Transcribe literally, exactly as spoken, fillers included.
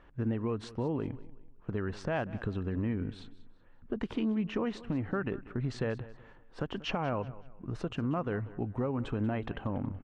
Then they rode slowly, for they were sad because of their news. But the king rejoiced when he heard it, for he said, "Such a child with such a mother will grow into a knight at home."